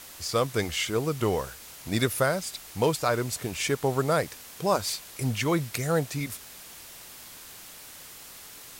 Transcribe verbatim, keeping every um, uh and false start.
Something she'll adore. Need it fast? Most items can ship overnight. Plus, enjoy guaranteed...